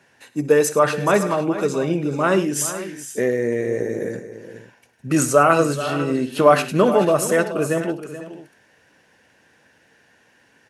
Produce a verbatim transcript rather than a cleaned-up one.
ideias que eu acho mais malucas ainda e mais é, bizarras, de, que eu acho que não vão dar certo. Por exemplo,